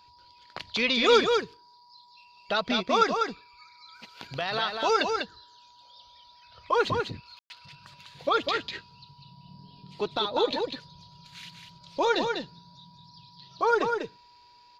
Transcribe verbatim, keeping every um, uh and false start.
चिड़ी उड़, टापी उड़, बैला उड़, उड़, उड़, उड़, कुत्ता उड़, उड़, उड़, उड़,